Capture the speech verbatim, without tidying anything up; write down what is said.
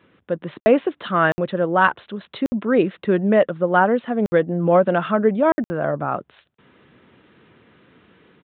but the space of time which had elapsed was too brief to admit of the latter's having ridden more than a hundred yards thereabouts.